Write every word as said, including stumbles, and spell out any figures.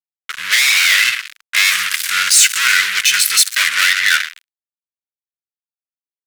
mean of the screw, which is this point right here.